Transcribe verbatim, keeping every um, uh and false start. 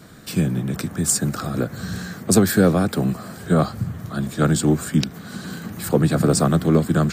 Hierhin in der Kickbase-Zentrale. Was habe ich für Erwartungen? Ja, eigentlich gar nicht so viel. Ich freue mich einfach, dass Anatol auch wieder am